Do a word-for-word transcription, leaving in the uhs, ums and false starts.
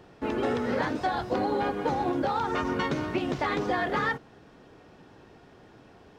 noranta u punt dos, vint anys de ràdio.